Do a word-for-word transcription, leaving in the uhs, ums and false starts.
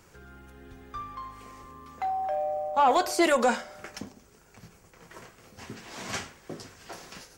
А, вот Серега.